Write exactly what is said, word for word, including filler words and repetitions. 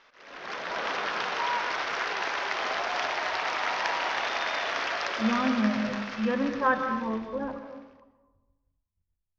Yani yarım saatim olsa